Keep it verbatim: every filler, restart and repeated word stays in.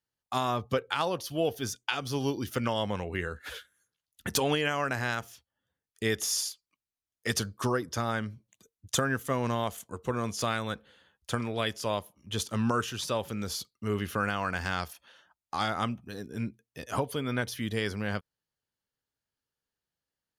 Uh, but Alex Wolff is absolutely phenomenal here. It's only an hour and a half. It's it's a great time. Turn your phone off or put it on silent. Turn the lights off. Just immerse yourself in this movie for an hour and a half. I, I'm and hopefully in the next few days I'm gonna have